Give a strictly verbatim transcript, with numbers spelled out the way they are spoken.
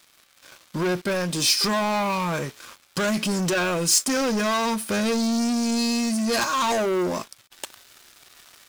Rip and destroy, breaking down, steal your face. Ow!